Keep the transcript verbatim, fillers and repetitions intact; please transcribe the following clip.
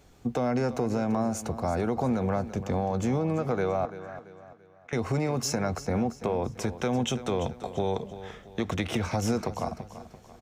本当にありがとうございますとか喜んでもらってても、自分の中では結構腑に落ちてなくて、もっと絶対もうちょっとここよくできるはずとか、